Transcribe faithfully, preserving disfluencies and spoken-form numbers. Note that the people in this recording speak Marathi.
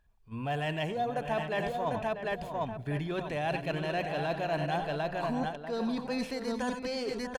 मला नाही आवडत हा प्लॅटफॉर्म हा प्लॅटफॉर्म व्हिडिओ तयार करणाऱ्या कलाकारांना कलाकारांना कमी पैसे देतात